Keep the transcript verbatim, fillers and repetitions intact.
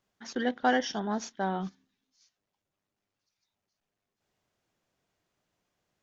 مسئول کار شماستا.